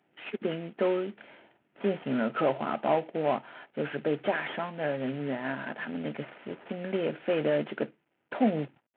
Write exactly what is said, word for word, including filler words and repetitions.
视频都进行了刻画，包括就是被炸伤的人员啊，他们那个撕心裂肺的这个痛